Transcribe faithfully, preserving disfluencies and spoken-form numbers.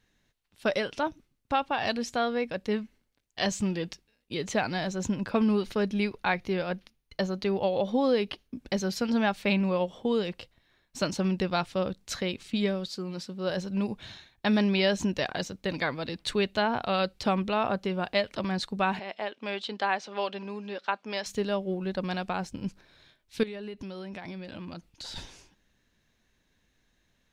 forældre påpeger det stadigvæk, og det er sådan lidt irriterende. Altså sådan, kom nu ud for et liv-agtigt, og altså, det er jo overhovedet ikke, altså sådan som jeg er fan nu, er overhovedet ikke sådan som det var for tre, fire år siden og så videre. Altså nu er man mere sådan der, altså dengang var det Twitter og Tumblr, og det var alt, og man skulle bare have alt merchandise, og hvor det nu er ret mere stille og roligt, og man er bare sådan, følger lidt med en gang imellem. Og